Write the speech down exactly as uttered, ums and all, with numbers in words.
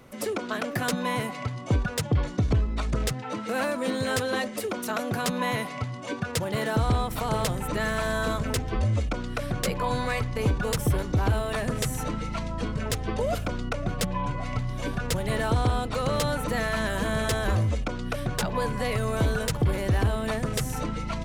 Man come here. We're in love like Tutankhamen. When it all falls down, they gon' write their books about us. Woo! When it all goes down, how would they run? Look without us.